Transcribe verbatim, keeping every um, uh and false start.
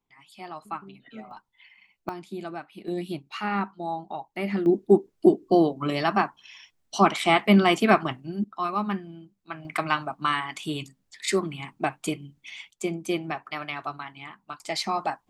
นะแค่เราฟังอย่างเดียวอะบางทีเราแบบเออเห็นภาพมองออกได้ทะลุปุบปุโป่งเลยแล้วแบบพอดแคสต์เป็นอะไรที่แบบเหมือนออยว่ามันมันกำลังแบบมาเทรนด์ช่วงเนี้ย แบบเจนเจนเจนแบบแนวแนวประมาณเนี้ย มักจะชอบแบบ